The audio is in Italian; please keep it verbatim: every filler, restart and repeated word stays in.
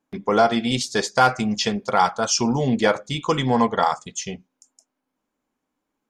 tempo la rivista è stata incentrata su lunghi articoli monografici.